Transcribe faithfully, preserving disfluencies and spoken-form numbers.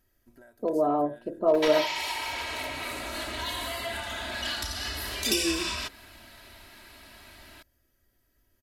completo. Oh, wow, che paura. Mm.